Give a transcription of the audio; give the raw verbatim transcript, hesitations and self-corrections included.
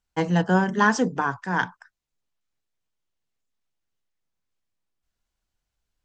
แล้วก็ล่าสุดบักอะ